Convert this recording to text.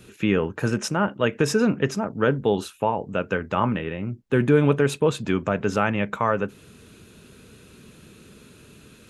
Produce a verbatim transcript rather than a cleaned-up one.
field, because it's not like this isn't it's not Red Bull's fault that they're dominating. They're doing what they're supposed to do by designing a car that